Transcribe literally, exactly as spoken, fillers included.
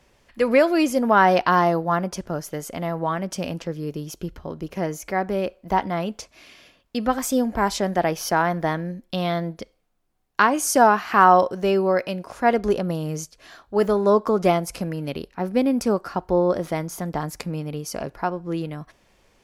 The real reason why I wanted to post this and I wanted to interview these people, because grabe, that night, iba kasi yung passion that I saw in them, and I saw how they were incredibly amazed with the local dance community. I've been into a couple events on dance community, so I probably, you know,